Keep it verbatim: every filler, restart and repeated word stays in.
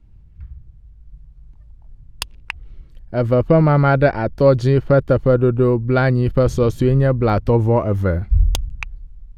Eve ƒe mama ɖe atɔdzi ƒe teƒeɖoɖo blanyi ƒe sɔsɔe nye blatɔ vɔ eve.